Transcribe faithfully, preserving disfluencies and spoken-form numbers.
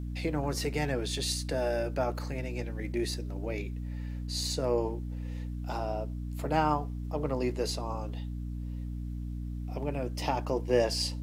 you know, once again, it was just uh, about cleaning it and reducing the weight. So uh, for now, I'm going to leave this on. I'm going to tackle this